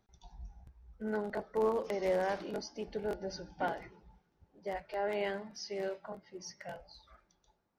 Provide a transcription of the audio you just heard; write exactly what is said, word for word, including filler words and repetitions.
Nunca pudo heredar los títulos de su padre, ya que habían sido confiscados.